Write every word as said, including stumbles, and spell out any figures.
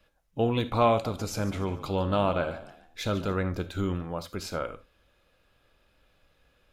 Only part of the central colonnade sheltering the tomb was preserved.